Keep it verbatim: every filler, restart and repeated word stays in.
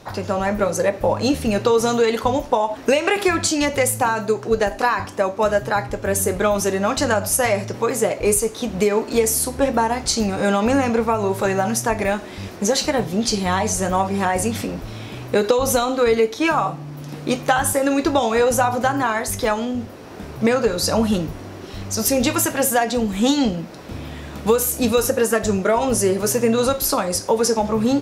Então não é bronzer, é pó. Enfim, eu tô usando ele como pó. Lembra que eu tinha testado o da Tracta, o pó da Tracta pra ser bronzer e não tinha dado certo? Pois é, esse aqui deu e é super baratinho. Eu não me lembro o valor, falei lá no Instagram, mas eu acho que era vinte reais, dezenove reais, enfim. Eu tô usando ele aqui, ó, e tá sendo muito bom. Eu usava o da Nars, que é um... Meu Deus, é um rim. Se um dia você precisar de um rim... Você, e você precisar de um bronzer, você tem duas opções. Ou você compra um rim,